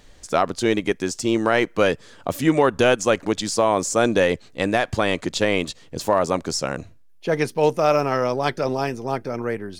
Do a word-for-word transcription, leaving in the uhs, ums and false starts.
It's the opportunity to get this team right, but a few more duds like what you saw on Sunday, and that plan could change as far as I'm concerned. Check us both out on our uh, Locked On Lions and Locked On Raiders